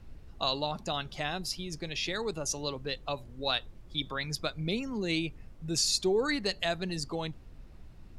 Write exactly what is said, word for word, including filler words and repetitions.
uh, Locked On Cavs. He's going to share with us a little bit of what he brings, but mainly the story that Evan is going